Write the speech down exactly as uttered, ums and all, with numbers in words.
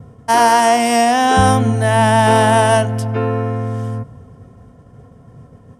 I am not